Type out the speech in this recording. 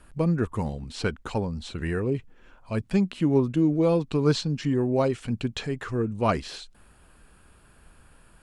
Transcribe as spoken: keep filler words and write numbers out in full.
"Bundercombe," said Cullen severely, "I think you will do well to listen to your wife and to take her advice.